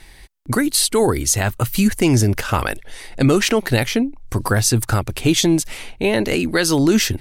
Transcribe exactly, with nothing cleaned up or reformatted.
Great stories have a few things in common: emotional connection, progressive complications, and a resolution